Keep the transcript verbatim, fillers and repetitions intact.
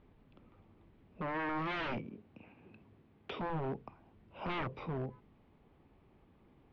way to help